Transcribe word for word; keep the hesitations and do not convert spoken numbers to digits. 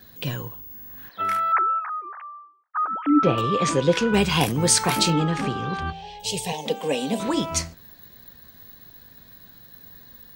Go. One day, as the little red hen was scratching in a field, she found a grain of wheat.